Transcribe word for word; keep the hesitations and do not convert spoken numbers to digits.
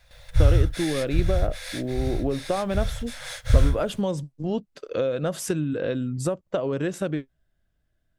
طريقته غريبة و- والطعم نفسه ما بيبقاش مظبوط، آه، نفس ال- الظبط او الريسبي